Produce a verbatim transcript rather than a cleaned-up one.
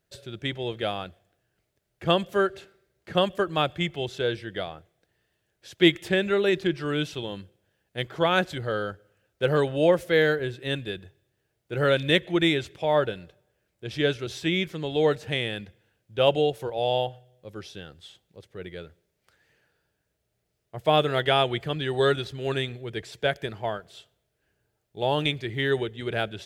to the people of God. Comfort, comfort my people, says your God. Speak tenderly to Jerusalem and cry to her that her warfare is ended, that her iniquity is pardoned, that she has received from the Lord's hand double for all of her sins. Let's pray together. Our Father and our God, we come to your word this morning with expectant hearts, longing to hear what you would have to